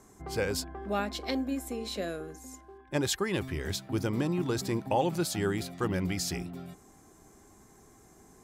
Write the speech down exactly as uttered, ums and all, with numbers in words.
says, "Watch N B C shows." And a screen appears with a menu listing all of the series from N B C.